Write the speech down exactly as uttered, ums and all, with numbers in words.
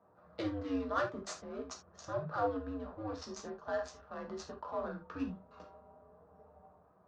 In the United States, some Palomino horses are classified as the color Prix.